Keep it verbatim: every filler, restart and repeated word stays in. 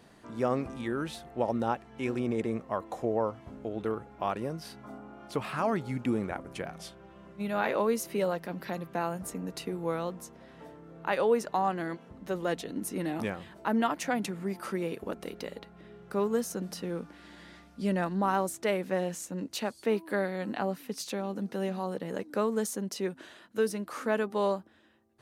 young ears while not alienating our core older audience. So how are you doing that with jazz? You know, I always feel like I'm kind of balancing the two worlds. I always honor the legends, you know. Yeah. I'm not trying to recreate what they did. Go listen to, you know, Miles Davis and Chet Baker and Ella Fitzgerald and Billie Holiday. Like, go listen to those incredible